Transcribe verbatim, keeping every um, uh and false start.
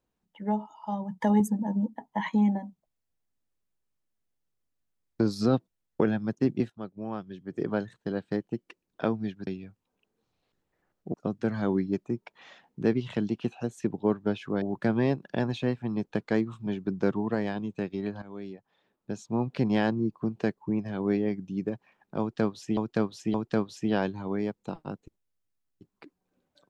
الراحة والتوازن أبي- أحيانا. بالظبط. ولما تبقي في مجموعة مش بتقبل اختلافاتك أو مش بتغير وتقدر هويتك، ده بيخليكي تحسي بغربة شوية. وكمان أنا شايف إن التكيف مش بالضرورة يعني تغيير الهوية، بس ممكن يعني يكون تكوين هوية جديدة، أو توسيع أو توسيع أو توسيع الهوية بتاعتك.